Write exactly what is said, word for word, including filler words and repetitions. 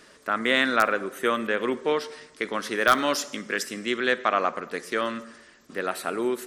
También la reducción de grupos, que consideramos imprescindible para la protección de la salud